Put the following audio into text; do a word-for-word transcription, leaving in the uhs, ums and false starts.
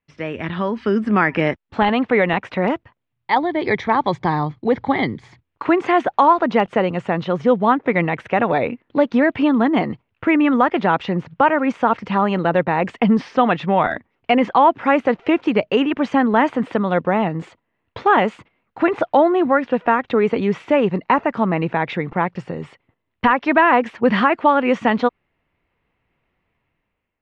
Stay at Whole Foods Market. Planning for your next trip? Elevate your travel style with Quince. Quince has all the jet-setting essentials you'll want for your next getaway, like European linen, premium luggage options, buttery soft Italian leather bags, and so much more. And is all priced at fifty to eighty percent less than similar brands. Plus, Quince only works with factories that use safe and ethical manufacturing practices. Pack your bags with high-quality essentials.